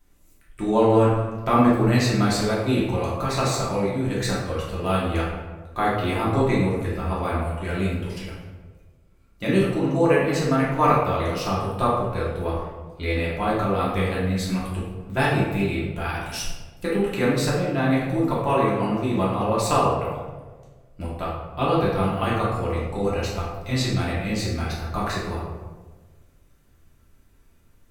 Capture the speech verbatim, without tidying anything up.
Tuolloin tammikuun ensimmäisellä viikolla kasassa oli yhdeksäntoista lajia, kaikki ihan kotinurkilta havainnoituja lintusia. Ja nyt kun vuoden ensimmäinen kvartaali on saatu taputeltua, lienee paikallaan tehdä niin sanottu välitilinpäätös ja tutkia missä mennään ja kuinka paljon on viivan alla saldoa. Mutta aloitetaan aikakoodin kohdasta ensimmäinen ensimmäistä kaksituhatta.